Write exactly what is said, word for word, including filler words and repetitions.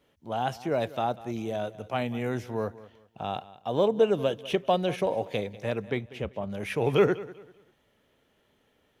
Last year, I thought the uh, the Pioneers were uh, a little bit of a chip on their shoulder. Okay, they had a big chip on their shoulder.